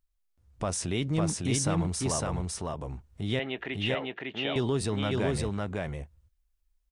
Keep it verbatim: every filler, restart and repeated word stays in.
Последним, Последним и, самым и самым слабым. Я не кричал, я не кричал, не елозил, не ногами. елозил ногами.